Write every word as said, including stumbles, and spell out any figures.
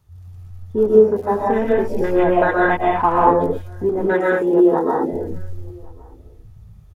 He is Professor of History at Birkbeck College, University of London.